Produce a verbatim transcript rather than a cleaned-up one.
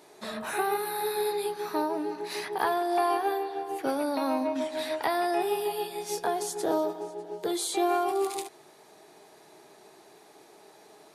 Running home, I laugh alone. At least I stole the show.